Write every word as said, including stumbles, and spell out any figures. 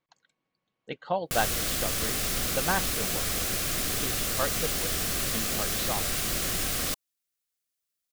They called that discovery the masterwork. It is part liquid and part solid.